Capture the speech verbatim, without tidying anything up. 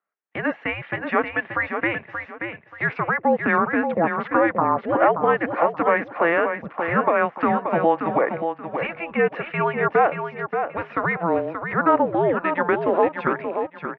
In a safe and judgment-free space, your cerebral therapist or prescriber will outline a customized plan with clear milestones along the way, so you can get to feeling your best. With Cerebral, you're not alone in your mental health journey.